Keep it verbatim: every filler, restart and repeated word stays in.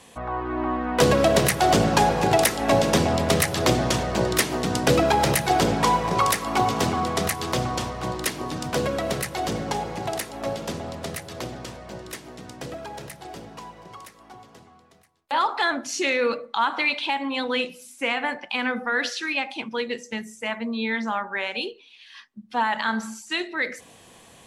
Welcome to Author Academy Elite's seventh anniversary. I can't believe it's been seven years already, but I'm super excited.